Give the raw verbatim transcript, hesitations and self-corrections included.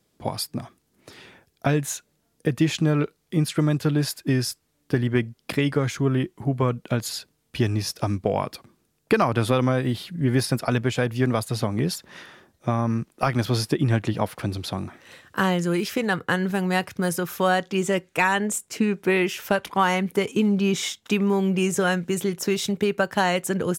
Postner. Als Additional Instrumentalist ist der liebe Gregor Schurli-Huber als Pianist an Bord. Genau, das war mal, ich, wir wissen jetzt alle Bescheid, wie und was der Song ist. Ähm, Agnes, was ist da inhaltlich aufgefallen zum Song? Also ich finde, am Anfang merkt man sofort diese ganz typisch verträumte Indie-Stimmung, die so ein bisschen zwischen Paper Kites und O